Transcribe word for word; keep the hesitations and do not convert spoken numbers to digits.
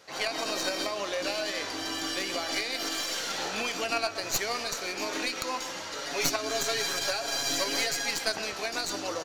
Aquí a conocer la bolera de, de Ibagué, muy buena la atención, estuvimos rico, muy sabroso a disfrutar, son diez pistas muy buenas, homologadas.